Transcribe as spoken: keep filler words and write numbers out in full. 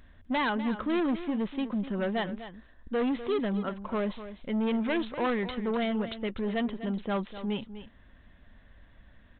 Now you clearly see the sequence of events, though you see them, of course, in the inverse order to the way in which they presented themselves to me.